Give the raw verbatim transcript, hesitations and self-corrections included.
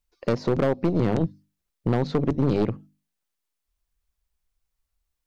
É sobre a opinião, não sobre dinheiro.